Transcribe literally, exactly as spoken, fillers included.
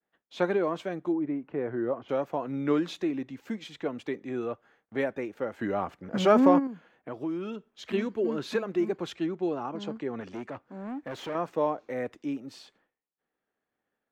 så kan det også være en god idé, kan jeg høre, at sørge for at nulstille de fysiske omstændigheder hver dag før fyreaften. At sørge for at rydde skrivebordet, mm. selvom det ikke er på skrivebordet, arbejdsopgaverne ligger. Mm. At sørge for, at ens